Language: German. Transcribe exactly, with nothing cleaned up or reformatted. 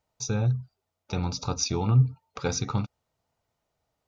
Demonstrationen, Pressekonferenzen